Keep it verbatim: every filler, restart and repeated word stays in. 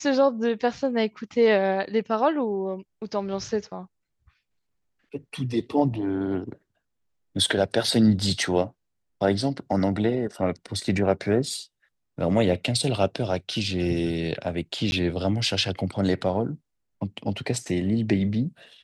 ce genre de personne à écouter euh, les paroles ou, ou t'ambiancer, toi? Tout dépend de, de ce que la personne dit, tu vois. Par exemple, en anglais, enfin, pour ce qui est du rap U S, alors moi, il y a qu'un seul rappeur à qui j'ai, avec qui j'ai vraiment cherché à comprendre les paroles. En, en tout cas, c'était Lil Baby.